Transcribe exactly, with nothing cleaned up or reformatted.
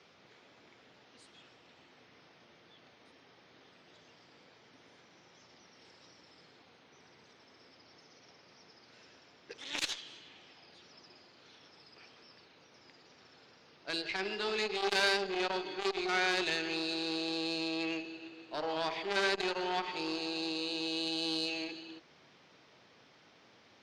الحمد لله رب العالمين الرحمن الرحيم